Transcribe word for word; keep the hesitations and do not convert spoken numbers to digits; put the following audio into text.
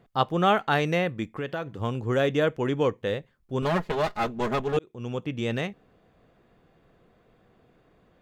আপোনাৰ আইনে বিক্ৰেতাক ধন ঘূৰাই দিয়াৰ পৰিৱৰ্তে পুনৰ সেৱা আগবঢ়াবলৈ অনুমতি দিয়েনে?